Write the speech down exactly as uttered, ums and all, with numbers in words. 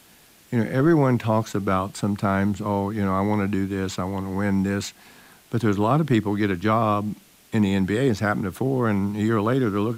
You know, everyone talks about sometimes, oh, you know, I want to do this, I want to win this. But there's a lot of people get a job in the N B A, it's happened before, and a year later they're looking